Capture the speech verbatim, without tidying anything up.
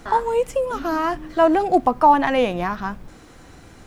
โอ้ยจริงเหรอคะเราเรื่องอุปกรณ์อะไรอย่างเงี้ยคะ